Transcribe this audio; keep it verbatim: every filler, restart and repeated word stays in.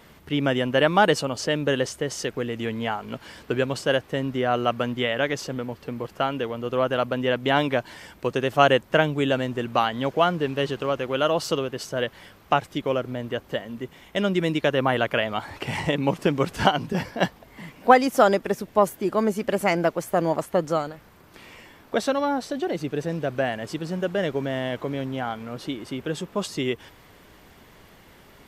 prima di andare a mare sono sempre le stesse, quelle di ogni anno. Dobbiamo stare attenti alla bandiera, che è sempre molto importante. Quando trovate la bandiera bianca potete fare tranquillamente il bagno, quando invece trovate quella rossa dovete stare particolarmente attenti. E non dimenticate mai la crema, che è molto importante. Quali sono i presupposti? Come si presenta questa nuova stagione? Questa nuova stagione si presenta bene, si presenta bene come, come ogni anno, sì, sì, i presupposti